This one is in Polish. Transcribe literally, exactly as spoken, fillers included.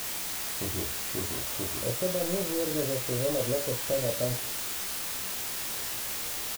Osoba niezwiernie zastrzeżona dla powstania państw